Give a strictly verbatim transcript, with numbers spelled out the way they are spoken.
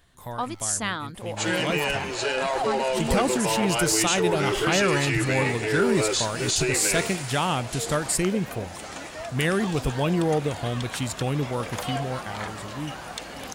car of its sound or She tells her she's decided on a higher-end, more luxurious car and took a second job to start saving for. Married with a one-year-old at home, but she's going to work a few more hours a week.